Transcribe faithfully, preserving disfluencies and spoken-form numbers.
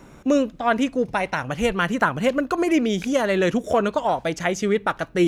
มึงตอนที่กูไปต่างประเทศมาที่ต่างประเทศมันก็ไม่ได้มีเหี้ยอะไรเลยทุกคนก็ออกไปใช้ชีวิตปกติ